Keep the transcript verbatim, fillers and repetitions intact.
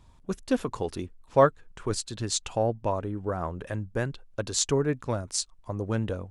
With difficulty, Clark twisted his tall body round and bent a distorted glance on the window.